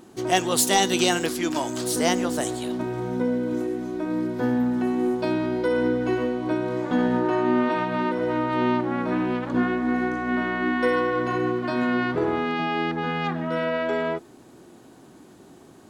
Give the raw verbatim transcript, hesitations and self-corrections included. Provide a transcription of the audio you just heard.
And we'll stand again in a few moments. Daniel, thank you.